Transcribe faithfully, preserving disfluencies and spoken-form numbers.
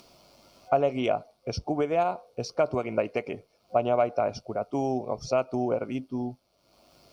Alegia, eskubidea eskatu egin daiteke, baina baita eskuratu, gauzatu, erditu...